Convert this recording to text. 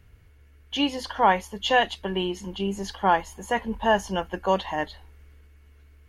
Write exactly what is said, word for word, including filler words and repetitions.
Jesus Christ The Church believes in Jesus Christ, the second person of the Godhead.